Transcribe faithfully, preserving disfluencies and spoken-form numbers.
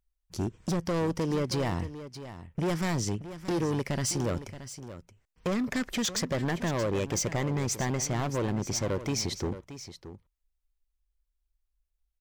για το o.gr. Διαβάζει η Ρούλη Καρασιλιώτη. Εάν κάποιος ξεπερνά τα όρια και σε κάνει να αισθάνεσαι άβολα με τις ερωτήσεις του,